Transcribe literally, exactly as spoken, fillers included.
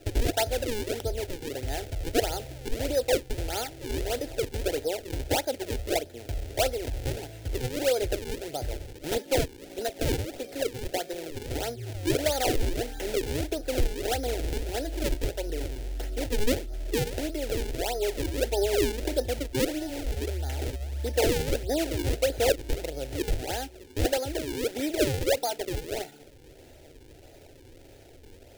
பக்கத்துல யூஸ் பண்ணி வச்சுக்கிறேங்க. இப்பதான் வீடியோ போட்டுன்னா நோட்டிபிகேஷன் கிடைக்கும், பார்க்கறதுக்கு யூஸ்ஃபுல்லா இருக்கும். ஓகே, இந்த வீடியோவோட கன்க்ளூஷன் பார்க்கலாம். இப்போ எனக்கு யூடியூப்ல பார்த்தீங்கன்னா எல்லாரும் இந்த யூடியூப்ல எல்லாமே மனசுல வச்சுக்க முடியும். யூடியூப் யூடியூப் இப்போ யூடியூப்பை பற்றி தெரிஞ்சுக்கணும்னா இப்போ கூகுள் போய் சர்ச் பண்றது அப்படின்னா இதை வந்து வீடியோ பார்த்துட்டு